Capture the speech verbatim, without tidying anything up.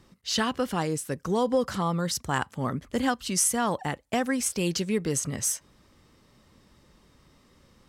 Shopify is the global commerce platform that helps you sell at every stage of your business.